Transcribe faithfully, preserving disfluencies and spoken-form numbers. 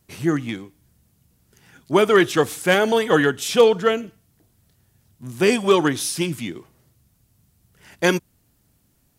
hear you. Whether it's your family or your children, they will receive you. And